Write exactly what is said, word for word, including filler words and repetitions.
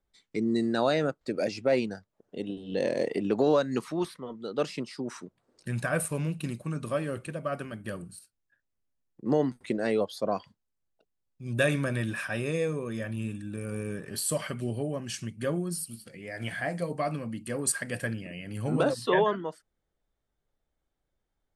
ان النوايا ما بتبقاش باينة، ال- اللي جوه النفوس ما بنقدرش نشوفه. انت عارف هو ممكن يكون اتغير كده بعد ما اتجوز. ممكن، ايوه بصراحة. دايما الحياة يعني ال- الصاحب وهو مش متجوز يعني حاجة، وبعد ما بيتجوز حاجة تانية، يعني هو لو بس هو جدع. المفروض